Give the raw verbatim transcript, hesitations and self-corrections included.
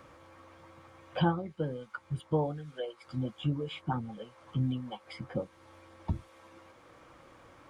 Carl Berg was born and raised in a Jewish family in New Mexico.